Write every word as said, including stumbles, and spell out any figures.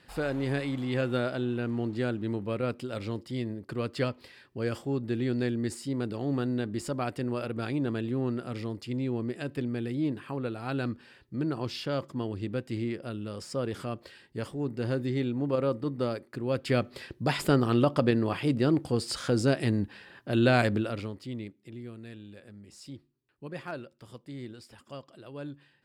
فالنهائي لهذا المونديال بمباراة الأرجنتين كرواتيا، ويخوض ليونيل ميسي مدعوما بسبعة وأربعين مليون أرجنتيني ومئات الملايين حول العالم من عشاق موهبته الصارخة. يخوض هذه المباراة ضد كرواتيا بحثا عن لقب وحيد ينقص خزائن اللاعب الأرجنتيني ليونيل ميسي، وبحال تخطيه الاستحقاق الأول